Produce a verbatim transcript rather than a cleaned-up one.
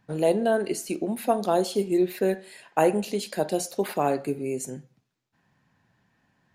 Ländern ist die umfangreiche Hilfe eigentlich katastrophal gewesen.